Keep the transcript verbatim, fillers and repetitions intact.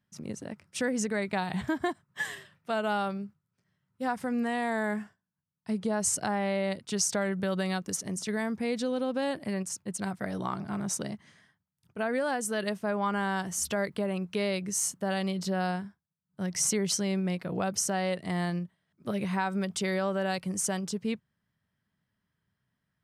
his music. I'm sure he's a great guy. But um, yeah, from there, I guess I just started building up this Instagram page a little bit, and it's it's not very long, honestly. But I realized that if I want to start getting gigs, that I need to like seriously make a website and like have material that I can send to people.